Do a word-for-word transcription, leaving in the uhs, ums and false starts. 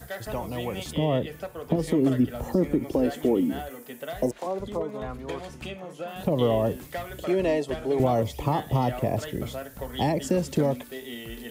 just don't know where to start, Hustle is the perfect place for you. As part of the program, you'll receive cover art, Q and A's with Blue Wire's top podcasters, access to our